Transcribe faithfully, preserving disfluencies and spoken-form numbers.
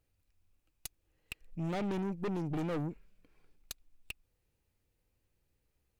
Ngam menungpe ning pulinau